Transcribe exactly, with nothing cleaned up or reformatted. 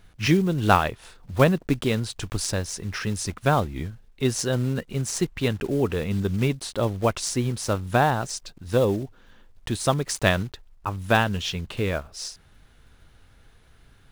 Human life, when it begins to possess intrinsic value, is an incipient order in the midst of what seems a vast, though, to some extent, a vanishing chaos.